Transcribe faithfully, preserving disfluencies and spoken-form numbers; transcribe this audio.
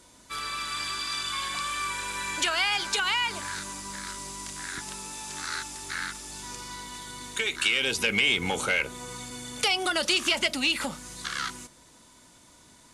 ¡Joel! ¡Joel! ¿Qué quieres de mí, mujer? Tengo noticias de tu hijo.